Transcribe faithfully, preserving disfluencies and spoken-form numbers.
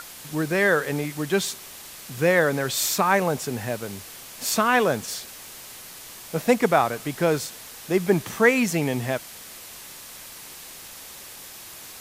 we're there and he, we're just there and there's silence in heaven. Silence. Now think about it, because they've been praising in heaven.